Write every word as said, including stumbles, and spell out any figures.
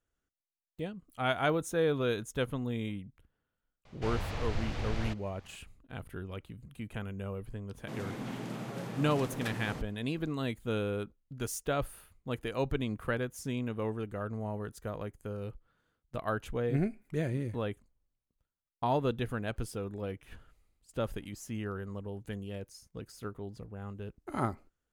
Yeah, I, I would say that it's definitely worth a, re, a rewatch after like you you kind of know everything that's ha- or know what's gonna happen, and even like the the stuff like the opening credits scene of Over the Garden Wall where it's got like the the archway. Mm-hmm. Yeah, yeah. Like all the different episode like stuff that you see are in little vignettes like circles around it. Ah,